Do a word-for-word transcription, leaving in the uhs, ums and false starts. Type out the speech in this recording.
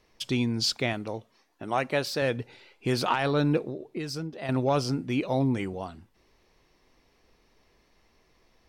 Epstein scandal. And like I said, his island isn't and wasn't the only one.